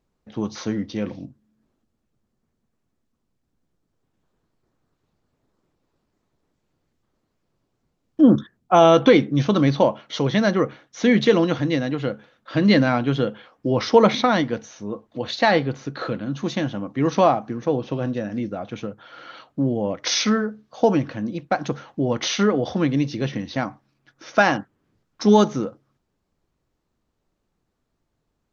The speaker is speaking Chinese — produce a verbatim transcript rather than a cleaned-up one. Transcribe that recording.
做词语接龙。嗯，呃，对，你说的没错。首先呢，就是词语接龙就很简单，就是很简单啊，就是我说了上一个词，我下一个词可能出现什么。比如说啊，比如说我说个很简单的例子啊，就是我吃后面肯定一般就我吃，我后面给你几个选项，饭、桌子。